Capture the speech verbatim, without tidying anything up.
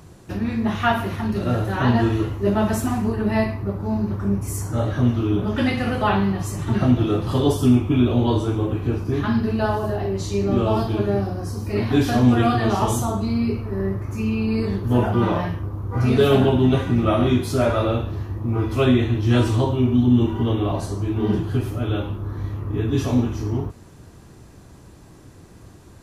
نحاف الحمد لله تعالى. لما بسمعهم بيقولوا هيك بكون بقمه السعاده. الحمد لله. بقمه الرضا عن النفس الحمد, الحمد لله. لله. تخلصت من كل الامراض زي ما ذكرتي؟ الحمد لله ولا اي شيء، لا ضغط ولا سكري، حتى القولون العصبي كثير برضه. احنا دائما برضه بنحكي انه العمليه بتساعد على انه تريح الجهاز الهضمي من ضمن القولون العصبي، انه يخف الم. قديش عمرك شو؟